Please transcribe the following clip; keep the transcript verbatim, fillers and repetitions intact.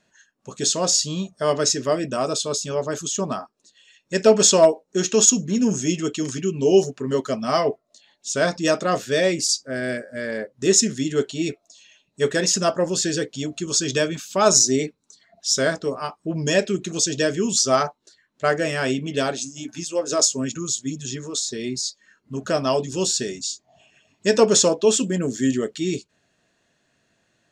porque só assim ela vai ser validada, só assim ela vai funcionar. Então, pessoal, eu estou subindo um vídeo aqui, um vídeo novo para o meu canal, certo? E através é, é, desse vídeo aqui, eu quero ensinar para vocês aqui o que vocês devem fazer, certo? O método que vocês devem usar para ganhar aí milhares de visualizações dos vídeos de vocês no canal de vocês. Então, pessoal, estou subindo um vídeo aqui